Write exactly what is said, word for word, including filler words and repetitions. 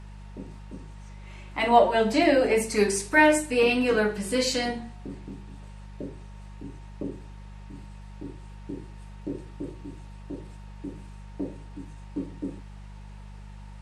And what we'll do is to express the angular position